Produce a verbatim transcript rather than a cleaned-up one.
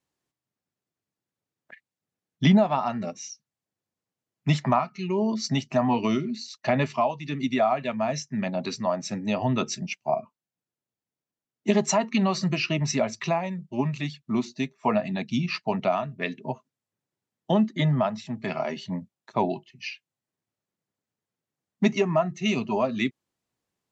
Lina war anders. Nicht makellos, nicht glamourös, keine Frau, die dem Ideal der meisten Männer des neunzehnten Jahrhunderts entsprach. Ihre Zeitgenossen beschrieben sie als klein, rundlich, lustig, voller Energie, spontan, weltoffen und in manchen Bereichen chaotisch. Mit ihrem Mann Theodor lebte